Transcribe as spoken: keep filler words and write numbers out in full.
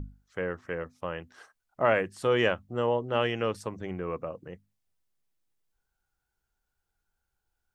Fair, fair, fine. All right, so yeah, no, now you know something new about me.